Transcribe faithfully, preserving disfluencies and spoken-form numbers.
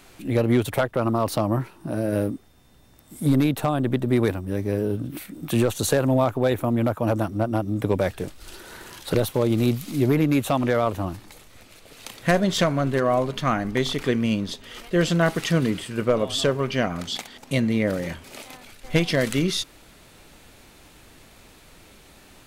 You got to use the tractor on him all summer. Uh, you need time to be to be with him. Like, uh, to just to set him and walk away from him, you're not going to have nothing, nothing to go back to. So that's why you need you really need someone there all the time. Having someone there all the time basically means there's an opportunity to develop several jobs in the area. H R D